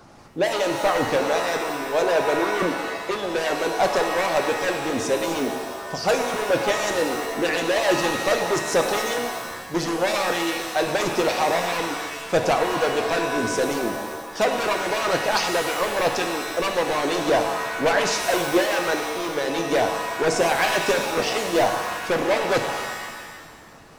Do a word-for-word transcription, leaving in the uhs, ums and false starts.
لا ينفعك مال ولا بنون إلا من أتى الله بقلب سليم. فخير مكان لعلاج القلب السقيم بجوار البيت الحرام فتعود بقلب سليم. خلي رمضانك أحلى بعمرة رمضانية، وعش أياما إيمانية وساعات روحية في الروضة